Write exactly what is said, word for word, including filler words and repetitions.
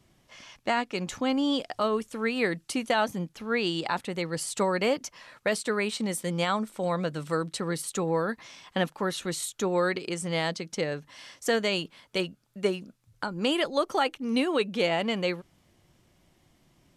Back in twenty oh three or two thousand three, after they restored it, restoration is the noun form of the verb to restore. And of course, restored is an adjective. So they they they uh, made it look like new again, and they